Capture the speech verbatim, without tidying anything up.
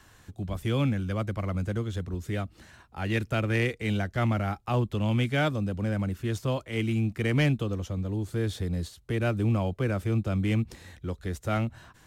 Ocupación, el debate parlamentario que se producía ayer tarde en la Cámara Autonómica, donde pone de manifiesto el incremento de los andaluces en espera de una operación, también los que están